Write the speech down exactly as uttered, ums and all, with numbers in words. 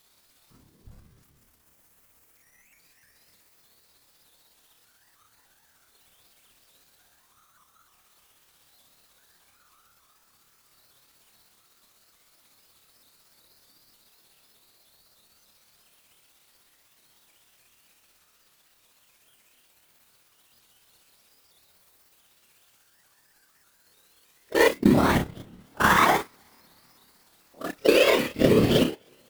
Good morning, Val. What are you doing?